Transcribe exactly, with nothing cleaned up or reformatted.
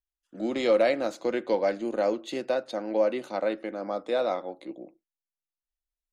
Guri orain Azkorriko gailurra hautsi eta txangoari jarraipena ematea dagokigu.